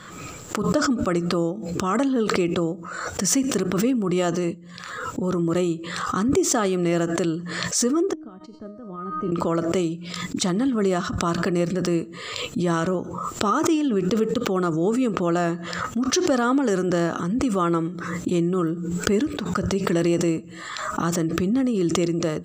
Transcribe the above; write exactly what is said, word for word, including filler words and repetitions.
புத்தகம் படித்தோ பாடல்கள் கேட்டோ திசை திருப்பவே முடியாது. ஒரு முறை அந்தி சாயும் நேரத்தில் சிவந்து காட்சி தந்த வானத்தின் கோலத்தை ஜன்னல் வழியாக பார்க்க நேர்ந்தது. யாரோ பாதியில் விட்டுவிட்டு போன ஓவியம் போல முற்று பெறாமல் இருந்த அந்தி வானம் என்னுள் பெரும் துக்கத்தை கிளறியது. அதன் பின்னணியில் தெரிந்த